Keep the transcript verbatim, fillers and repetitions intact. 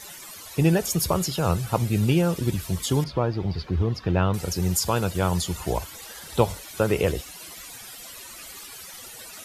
In den letzten zwanzig Jahren haben wir mehr über die Funktionsweise unseres Gehirns gelernt als in den zweihundert Jahren zuvor. Doch, seien wir ehrlich,